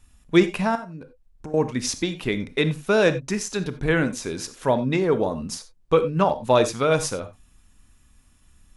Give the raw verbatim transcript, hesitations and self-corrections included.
We can, broadly speaking, infer distant appearances from near ones, but not vice versa.